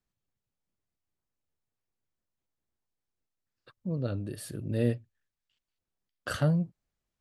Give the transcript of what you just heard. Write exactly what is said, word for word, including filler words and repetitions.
そうなんですよね。環